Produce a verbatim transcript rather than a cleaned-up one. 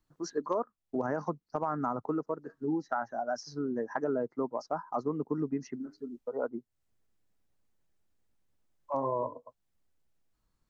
فلوس ايجار، وهياخد طبعا على كل فرد فلوس عشان على اساس الحاجه اللي هيطلبها، صح؟ اظن كله بيمشي بنفس الطريقه دي. اه